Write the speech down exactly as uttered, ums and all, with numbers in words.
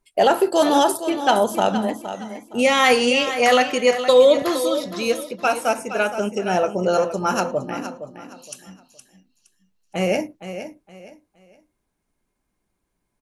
Ela ficou no hospital, sabe, né? E aí ela queria todos os dias que passasse hidratante nela quando ela tomava banho. É, é, é.